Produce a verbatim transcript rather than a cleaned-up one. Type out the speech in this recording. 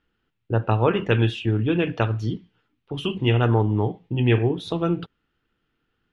La parole est à Monsieur Lionel Tardy, pour soutenir l'amendement numéro cent vingt-trois.